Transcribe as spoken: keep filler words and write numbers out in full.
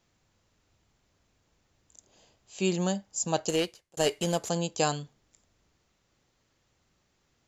фильмы смотреть про инопланетян